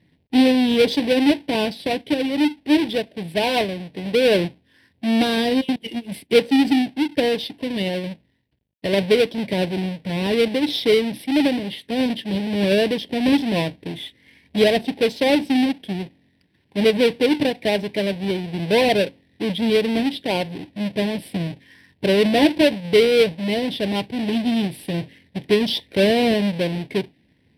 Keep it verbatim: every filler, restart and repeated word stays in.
E eu cheguei a notar, só que aí eu não pude acusá-la, entendeu? Mas eu fiz um, um teste com ela. Ela veio aqui em casa limpar e eu deixei em cima da minha estante umas moedas com umas notas. E ela ficou sozinha aqui. Quando eu voltei para casa que ela havia ido embora, o dinheiro não estava. Então, assim, para eu não poder, né, chamar a polícia e ter um escândalo, que eu